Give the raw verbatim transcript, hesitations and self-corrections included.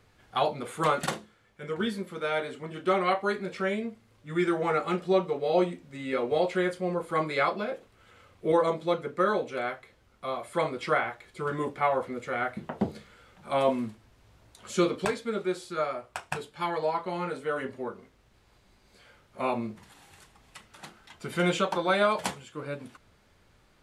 out in the front. And the reason for that is when you're done operating the train, you either want to unplug the wall, the uh, wall transformer from the outlet, or unplug the barrel jack uh, from the track to remove power from the track. Um, so the placement of this uh, this power lock-on is very important. Um, to finish up the layout, I'll just go ahead and